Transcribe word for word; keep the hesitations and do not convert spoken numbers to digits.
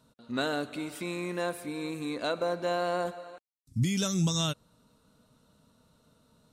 ماكثين فيه أبدا bilang mga